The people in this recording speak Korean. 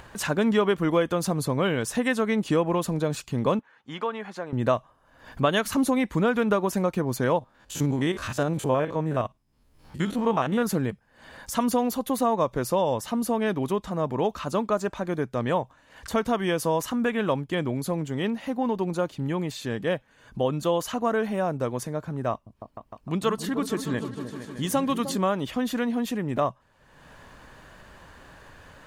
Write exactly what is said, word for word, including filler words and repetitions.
작은 기업에 불과했던 삼성을 세계적인 기업으로 성장시킨 건 이건희 회장입니다. 만약 삼성이 분할된다고 생각해보세요. 중국이 가장 좋아할 겁니다. 유튜브로 만년설님, 삼성 서초사옥 앞에서 삼성의 노조 탄압으로 가정까지 파괴됐다며 철탑 위에서 삼백 일 넘게 농성 중인 해고 노동자 김용희 씨에게 먼저 사과를 해야 한다고 생각합니다. 문자로 칠구칠칠님, 이상도 좋지만 현실은 현실입니다.